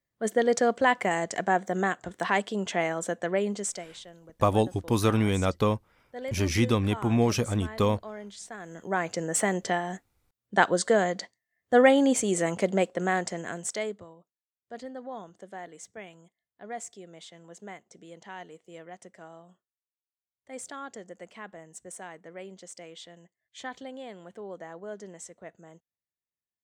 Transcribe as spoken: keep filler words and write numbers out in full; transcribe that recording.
was the little placard above the map of the hiking trails at the ranger station. Pavol upozorňuje na to, že Židom nepomôže ani to, right in the center. That was good. The rainy season could make the mountain unstable, but in the warmth of early spring, a rescue mission was meant to be entirely theoretical. They started at the cabins beside the ranger station, shuttling in with all their wilderness equipment.